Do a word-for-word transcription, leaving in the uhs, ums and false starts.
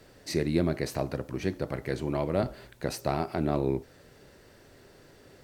Seria amb aquest altre projecte, perquè és una obra que està en el